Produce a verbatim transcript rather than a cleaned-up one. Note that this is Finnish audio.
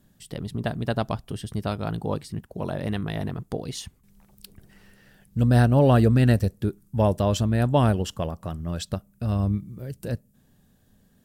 systeemissä? Mitä, mitä tapahtuisi, jos niitä alkaa niin kuin oikeasti nyt kuolee enemmän ja enemmän pois? No mehän ollaan jo menetetty valtaosa meidän vaelluskalakannoista. Um, et, et,